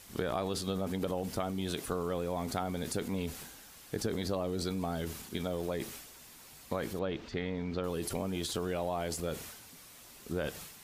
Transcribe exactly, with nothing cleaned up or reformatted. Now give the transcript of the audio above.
I listened to nothing but old time music for a really long time, and it took me, it took me till I was in my, you know, late, like late teens, early twenties to realize that, that